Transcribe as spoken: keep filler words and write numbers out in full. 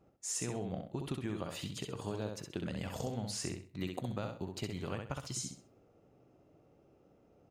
Ses romans autobiographiques relatent de manière romancée les combats auxquels il aurait participé.